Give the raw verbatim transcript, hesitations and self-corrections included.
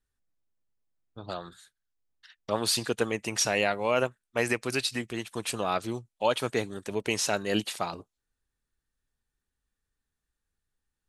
Vamos. Vamos sim, que eu também tenho que sair agora, mas depois eu te digo pra gente continuar, viu? Ótima pergunta, eu vou pensar nela e te falo.